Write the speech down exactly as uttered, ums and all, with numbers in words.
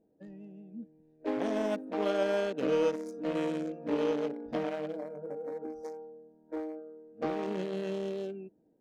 hath led us in the past. When